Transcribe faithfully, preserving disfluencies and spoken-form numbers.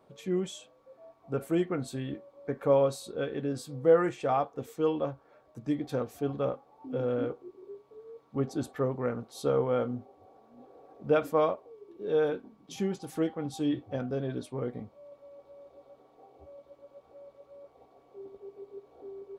choose the frequency because uh, it is very sharp, the filter, the digital filter, uh, which is programmed. So um, therefore, uh, choose the frequency and then it is working.